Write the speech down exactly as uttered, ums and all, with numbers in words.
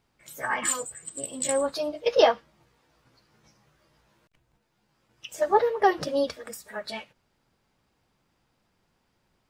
So I hope you enjoy watching the video. So what I'm going to need for this project